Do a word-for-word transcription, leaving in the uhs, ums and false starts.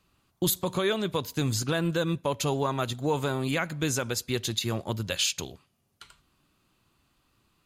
Uspokojony pod tym względem, począł łamać głowę, jakby zabezpieczyć ją od deszczu.